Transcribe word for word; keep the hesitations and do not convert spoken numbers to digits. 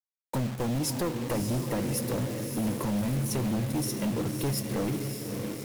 Komponisto kaj gitaristo, li komence ludis en orkestroj.